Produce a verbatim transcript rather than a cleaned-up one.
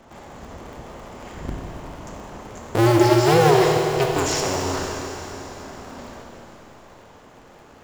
Надоело это шоу.